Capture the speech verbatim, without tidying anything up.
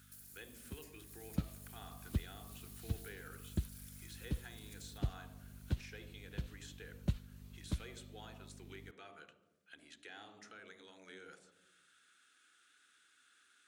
Then Philip was brought up the path in the arms of four bearers, his head hanging aside and shaking at every step, his face white as the wig above it, and his gown trailing along the earth.